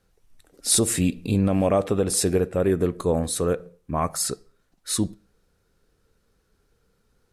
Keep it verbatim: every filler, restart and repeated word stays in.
Sophie, innamorata del segretario del console, Max, su